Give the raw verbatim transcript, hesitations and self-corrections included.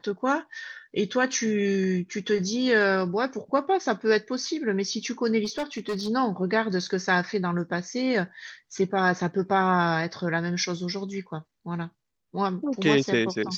quoi. Et toi, tu, tu te dis, euh, ouais, pourquoi pas, ça peut être possible. Mais si tu connais l'histoire, tu te dis non, regarde ce que ça a fait dans le passé. C'est pas, ça peut pas être la même chose aujourd'hui, quoi. Voilà. Moi, pour Ok, moi, c'est c'est c'est- important.